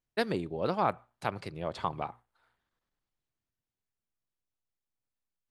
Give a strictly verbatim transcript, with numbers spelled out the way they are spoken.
在美国的话，他们肯定要唱吧。